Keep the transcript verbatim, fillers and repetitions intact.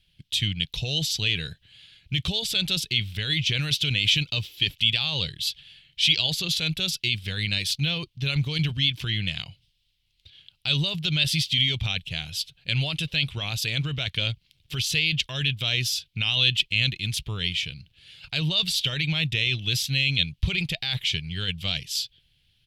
to Nicole Slater. Nicole sent us a very generous donation of fifty dollars. She also sent us a very nice note that I'm going to read for you now. I love the Messy Studio podcast and want to thank Ross and Rebecca for sage art advice, knowledge, and inspiration. I love starting my day listening and putting to action your advice.